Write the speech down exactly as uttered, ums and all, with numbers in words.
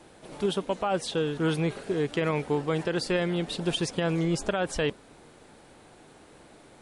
Dużo popatrzę różnych kierunków, bo interesuje mnie przede wszystkim administracja.